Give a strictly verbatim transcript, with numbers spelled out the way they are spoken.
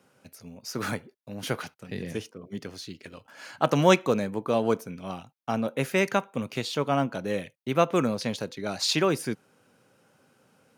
やつもすごい面白かったんで、ぜひとも見てほしいけど、あともう一個ね、僕が覚えてるのは、あの エフエー カップの決勝かなんかで、リバプールの選手たちが白いスーツ